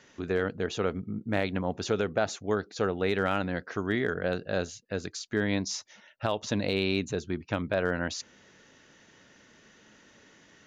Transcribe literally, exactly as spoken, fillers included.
their their sort of magnum opus or their best work sort of later on in their career as as, as experience helps and aids as we become better in our